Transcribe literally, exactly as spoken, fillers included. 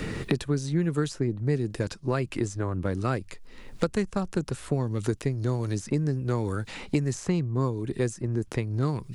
It was universally admitted that like is known by like, but they thought that the form of the thing known is in the knower in the same mode as in the thing known.